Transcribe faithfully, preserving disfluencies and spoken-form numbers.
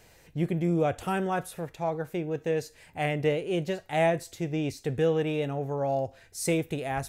You can do uh, time-lapse photography with this, and uh, it just adds to the stability and overall safety aspect